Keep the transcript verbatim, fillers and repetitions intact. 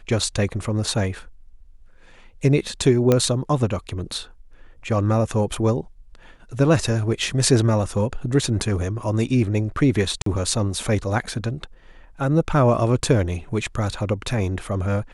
just taken from the safe. In it, too, were some other documents. John Mallathorpe's will, the letter which Missus Mallathorpe had written to him on the evening previous to her son's fatal accident, and the power of attorney which Pratt had obtained from her